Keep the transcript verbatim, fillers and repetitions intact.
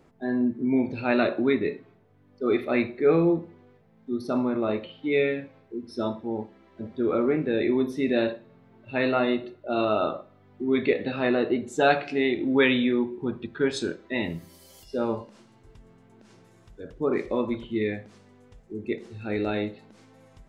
and move the highlight with it. So if I go to somewhere like here, for example, and do a render, you will see that highlight uh, will get the highlight exactly where you put the cursor in. So if I put it over here, we'll get the highlight